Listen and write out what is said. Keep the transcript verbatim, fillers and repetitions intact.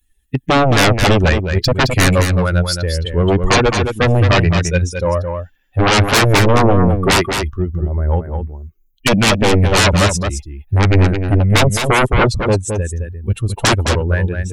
It being now pretty late, we took our candles and went upstairs, where we parted with friendly heartiness at his door, and when I found my room a great improvement on my old one. It not being at all musty, and having an immense four-post bedstead in it, which was quite a little landed